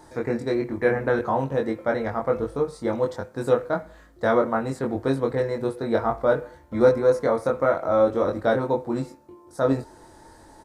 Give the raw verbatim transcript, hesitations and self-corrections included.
अखिल जी का ये Twitter handle account है, देख पा रहे हैं यहाँ पर दोस्तों सीएमओ छत्तीसगढ़ का, जहाँ पर माननीय श्री भूपेश बघेल ने दोस्तों यहाँ पर युवा दिवस के अवसर पर जो अधिकारियों को पुलिस सब